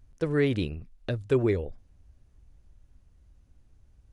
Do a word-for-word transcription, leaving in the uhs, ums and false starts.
The reading of the will.